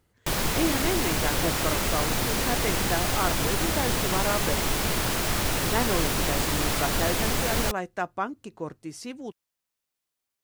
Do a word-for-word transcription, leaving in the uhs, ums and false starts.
Eihän ennenkään kukkarossa ollut niin häpeistä arvoisin täyskivaraa peliä. Näin ollen pitäisi muuttaa käytäntöä ja laittaa pankkikortti sivu